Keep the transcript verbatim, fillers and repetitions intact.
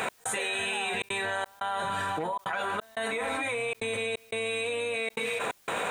سيدنا محمد